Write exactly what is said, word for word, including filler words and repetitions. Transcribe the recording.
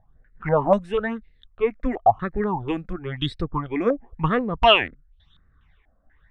গ্ৰাহকজনে কেকটোৰ আশা কৰা ওজনটো নিৰ্দিষ্ট কৰিবলৈ ভাল নাপায়।